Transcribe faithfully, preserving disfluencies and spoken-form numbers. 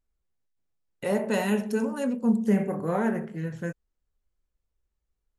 É perto, eu não lembro quanto tempo agora que faz.